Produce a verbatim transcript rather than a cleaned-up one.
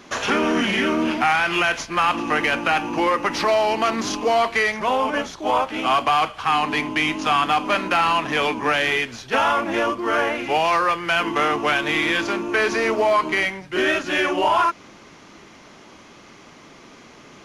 to you. And let's not forget that poor patrolman squawking, patrolman squawking about pounding beats on up and downhill grades. Downhill grades. For remember, when he isn't busy walking, busy walking.